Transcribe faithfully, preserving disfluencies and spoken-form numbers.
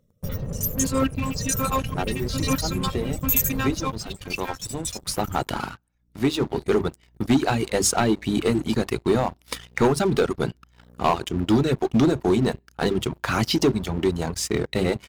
다른 인식을 하는데 visible 결과가 없어서 속상하다. visible 여러분 V-I-S-I-B-L-E가 되고요. 경험사입니다 여러분. 어, 좀 눈에, 보, 눈에 보이는 아니면 좀 가시적인 정도의 뉘앙스의